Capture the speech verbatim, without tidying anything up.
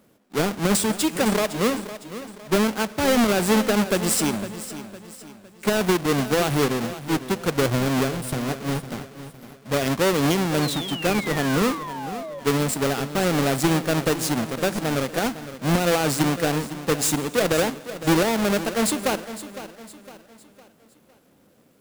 ya, mensucikan Rabbmu dengan apa yang melazimkan tajsim. Kadhibun zahirun, itu kebohongan yang sangat nyata. Bahwa engkau ingin mensucikan Tuhanmu dengan segala apa yang melazimkan tajsim. Kata kata mereka, melazimkan tajsim itu adalah bila menetapkan sifat.